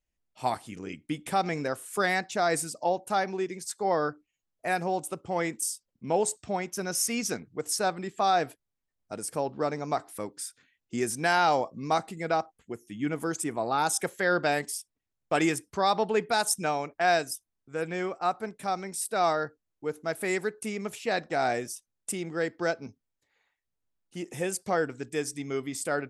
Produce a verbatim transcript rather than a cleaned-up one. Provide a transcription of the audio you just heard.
Hockey League, becoming their franchise's all-time leading scorer and holds the points, most points in a season with seventy-five. That is called running amok, folks. He is now mucking it up with the University of Alaska Fairbanks, but he is probably best known as the new up-and-coming star with my favorite team of shed guys, Team Great Britain. He, his part of the Disney movie started